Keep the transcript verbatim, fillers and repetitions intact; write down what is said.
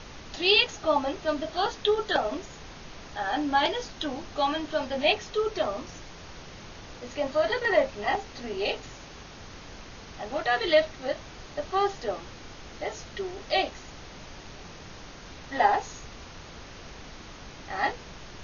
three x common from the first two terms and minus two common from the next two terms, this can further be written as three x. And what are we left with? The first term, that is two x plus, and